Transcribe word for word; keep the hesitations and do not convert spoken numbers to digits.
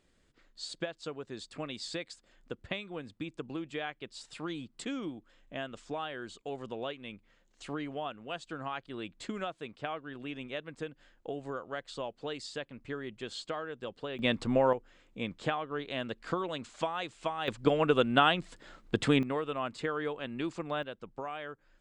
Spezza with his twenty-sixth. The Penguins beat the Blue Jackets three two, and the Flyers over the Lightning three one. Western Hockey League two nothing. Calgary leading Edmonton over at Rexall Place. Second period just started. They'll play again tomorrow in Calgary. And the curling five five going to the ninth between Northern Ontario and Newfoundland at the Brier.